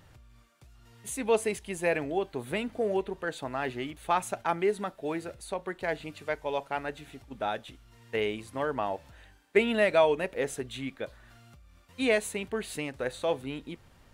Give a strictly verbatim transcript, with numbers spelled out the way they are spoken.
Se vocês quiserem outro, vem com outro personagem aí, faça a mesma coisa, só porque a gente vai colocar na dificuldade dez normal. Bem legal, né, essa dica. E é cem por cento, é só vir e